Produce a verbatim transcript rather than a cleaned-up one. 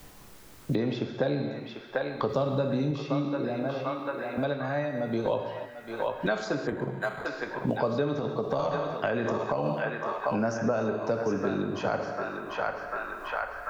بيمشي في تلج، القطار ده بيمشي الى ما لا نهايه ما بيقفش. نفس الفكره مقدمه القطار عائله القوم، الناس بقى اللي بتاكل بالمش عارف مش عارف مش عارف